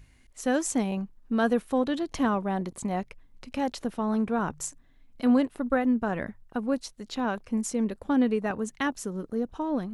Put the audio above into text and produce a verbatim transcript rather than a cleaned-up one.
So saying, Mother folded a towel round its neck to catch the falling drops, and went for bread and butter, of which the child consumed a quantity that was absolutely appalling.